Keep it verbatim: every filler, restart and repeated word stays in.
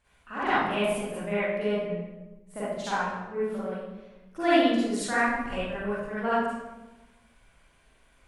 "I don't guess it's a very good un," said the child ruefully, clinging to the scrap of paper with reluctance.